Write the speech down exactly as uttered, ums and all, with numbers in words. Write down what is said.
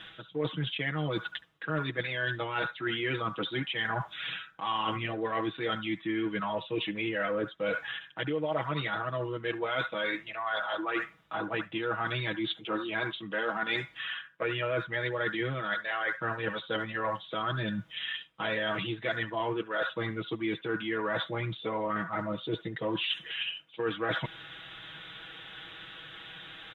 the Sportsman's Channel. It's currently been airing the last three years on Pursuit Channel. Um, you know, we're obviously on YouTube and all social media outlets, but I do a lot of hunting. I hunt over the Midwest. I, you know, I, I like, I like deer hunting. I do some turkey hunting, some bear hunting, but you know, that's mainly what I do. And I, now I currently have a seven year old son, and I, uh, he's gotten involved in wrestling. This will be his third year wrestling. So I'm an assistant coach for his wrestling.